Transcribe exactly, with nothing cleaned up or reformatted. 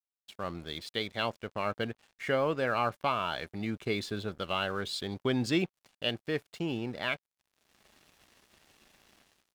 from the State Health Department show there are five new cases of the virus in Quincy and fifteen active